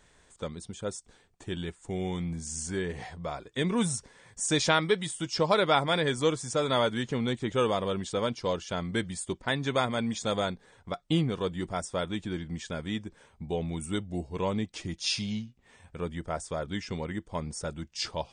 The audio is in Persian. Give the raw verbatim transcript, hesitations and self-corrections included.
اسمش هست تلفن زه. بله امروز سه شنبه بیست و چهارم بهمن هزار و سیصد و نود و یک، اونایی که تکرار برنامه رو میشنون چهارشنبه بیست و پنجم بهمن میشنون و این رادیو پسورده‌ای که دارید میشنوید با موضوع بحران کچی، رادیو پسورده‌ای شماره پانصد و چهار